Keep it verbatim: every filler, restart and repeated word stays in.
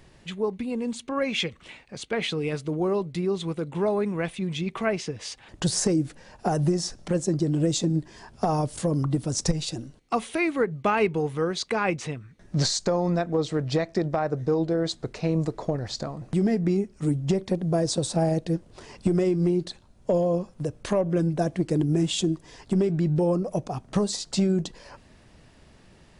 will be an inspiration, especially as the world deals with a growing refugee crisis. To save uh, this present generation uh, from devastation. A favorite Bible verse guides him. The stone that was rejected by the builders became the cornerstone. You may be rejected by society. You may meet all the problem that we can mention. You may be born of a prostitute.